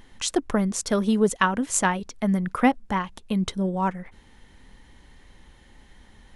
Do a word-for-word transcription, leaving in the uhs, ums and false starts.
watched the prince till he was out of sight and then crept back into the water.